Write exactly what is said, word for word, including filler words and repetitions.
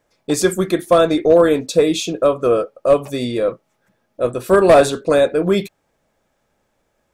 is if we could find the orientation of the of the uh, of the fertilizer plant that we